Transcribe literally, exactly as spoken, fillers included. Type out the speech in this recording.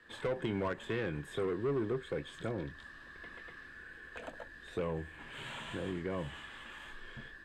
sculpting marks in, so it really looks like stone. So there you go.